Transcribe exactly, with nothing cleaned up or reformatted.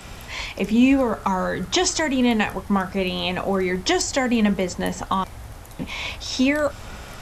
If you are, are just starting in network marketing or you're just starting a business on here